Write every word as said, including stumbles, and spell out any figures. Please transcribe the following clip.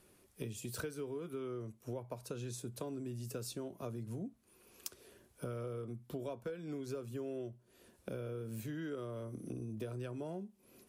Et je suis très heureux de pouvoir partager ce temps de méditation avec vous. Euh, pour rappel, nous avions euh, vu euh, dernièrement